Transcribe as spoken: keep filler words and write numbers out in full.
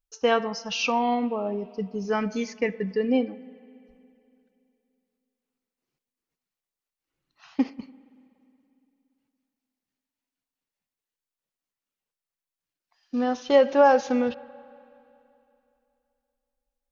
posters dans sa chambre, il y a peut-être des indices qu'elle peut te donner, non? Merci à toi, ça me